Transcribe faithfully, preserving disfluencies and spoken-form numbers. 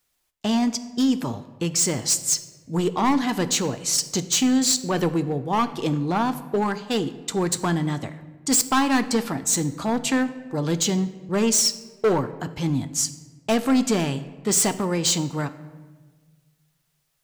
And evil exists. We all have a choice to choose whether we will walk in love or hate towards one another, despite our difference in culture, religion, race, or opinions. Every day, the separation grows.